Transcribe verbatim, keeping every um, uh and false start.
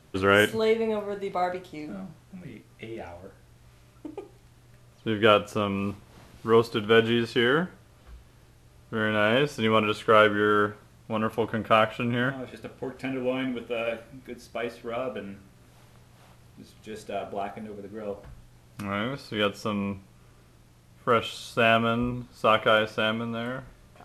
Right? Slaving over the barbecue. Oh, only a hour. So we've got some roasted veggies here. Very nice. And you want to describe your wonderful concoction here? Oh, it's just a pork tenderloin with a good spice rub and it's just uh, blackened over the grill. Nice. We got some fresh salmon, sockeye salmon there.